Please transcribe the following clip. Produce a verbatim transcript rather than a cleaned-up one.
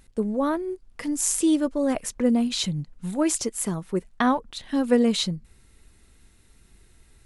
The one conceivable explanation voiced itself without her volition.